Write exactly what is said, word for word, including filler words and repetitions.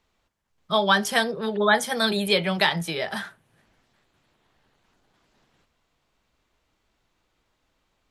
哦，完全，我我完全能理解这种感觉。